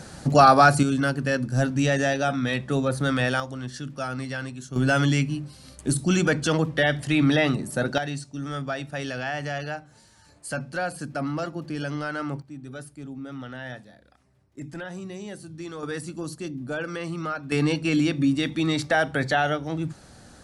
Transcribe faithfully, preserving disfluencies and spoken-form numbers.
उनको आवास योजना के तहत घर दिया जाएगा। मेट्रो बस में महिलाओं को निःशुल्क आने जाने की सुविधा मिलेगी। स्कूली बच्चों को टैब फ्री मिलेंगे। सरकारी स्कूल में वाईफाई लगाया जाएगा। सत्रह सितंबर को तेलंगाना मुक्ति दिवस के रूप में मनाया जाएगा। इतना ही नहीं, असदुद्दीन ओवैसी को उसके गढ़ में ही मात देने के लिए बीजेपी ने स्टार प्रचारकों की